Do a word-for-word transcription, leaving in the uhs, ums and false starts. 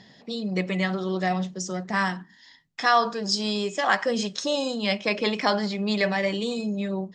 Sim, dependendo do lugar onde a pessoa tá. Caldo de, sei lá, canjiquinha, que é aquele caldo de milho amarelinho.